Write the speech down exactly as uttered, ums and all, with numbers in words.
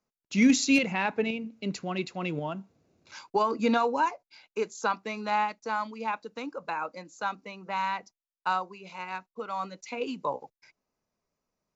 Do you see it happening in twenty twenty-one? Well, you know what? It's something that um, we have to think about, and something that uh, we have put on the table.